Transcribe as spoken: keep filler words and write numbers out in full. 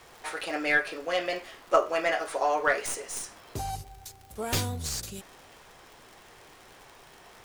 African American women, but women of all races. Brown skin.